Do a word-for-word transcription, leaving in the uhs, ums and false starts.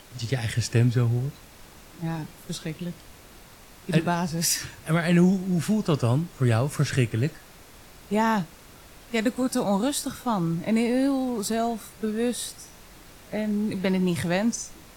Dat je je eigen stem zo hoort? Ja, verschrikkelijk. In de en, basis. En, maar, en hoe, hoe voelt dat dan voor jou? Verschrikkelijk? Ja, ja, ik word er onrustig van. En heel zelfbewust. En ik ben het niet gewend.